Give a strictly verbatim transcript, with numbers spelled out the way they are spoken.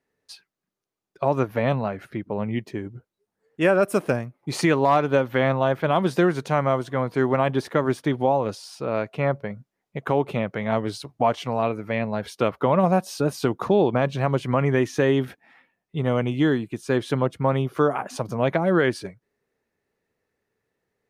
all the van life people on YouTube. Yeah, that's a thing. You see a lot of that van life. And I was there was a time I was going through when I discovered Steve Wallace uh, camping, and cold camping. I was watching a lot of the van life stuff going, oh, that's that's so cool. Imagine how much money they save, you know, in a year. You could save so much money for something like iRacing.